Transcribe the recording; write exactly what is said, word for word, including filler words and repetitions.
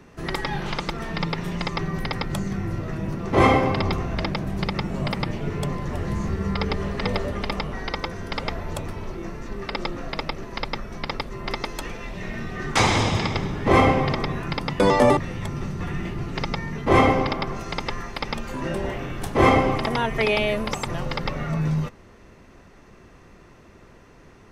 Come on, free games. No.